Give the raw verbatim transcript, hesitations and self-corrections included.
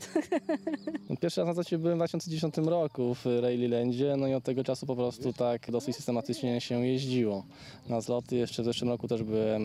Pierwszy raz na zasadzie byłem w dwa tysiące dziesiątym roku w Rallylandzie, no i od tego czasu po prostu tak dosyć systematycznie się jeździło na zloty. Jeszcze w zeszłym roku też byłem